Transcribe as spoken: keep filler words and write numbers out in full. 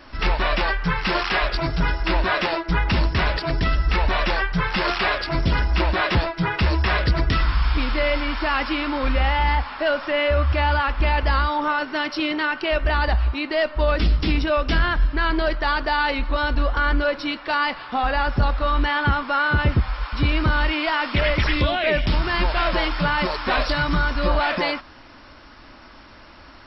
De mulher, eu sei o que ela quer, dar um rasante na quebrada e depois se jogar na noitada. E quando a noite cai, olha só como ela vai, de Maria Gate, o perfume é Calvin Klein, tá chamando a atenção.